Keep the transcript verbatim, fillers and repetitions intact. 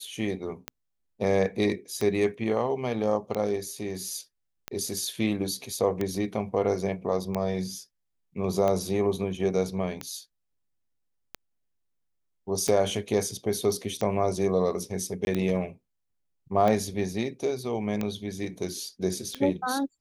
Sentido. É, e seria pior ou melhor para esses, esses filhos que só visitam, por exemplo, as mães nos asilos no Dia das Mães? Você acha que essas pessoas que estão no asilo, elas receberiam mais visitas ou menos visitas desses Eu filhos?